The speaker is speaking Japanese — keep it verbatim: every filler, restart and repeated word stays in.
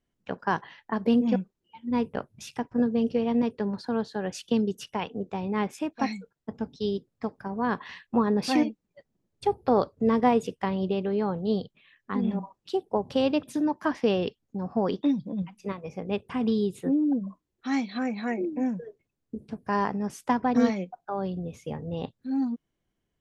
とか、あ、勉強やらないと、うん、資格の勉強やらないともうそろそろ試験日近いみたいな切羽詰まった時とかは、はい、もうあの週、はい、ちょっと長い時間入れるように、あの、うん、結構系列のカフェの方行きがちなんですよね。うんうん、タリーズ、うん、はいはいはい、うん、とかあのスタバに行くこと多いんですよね。はい、うん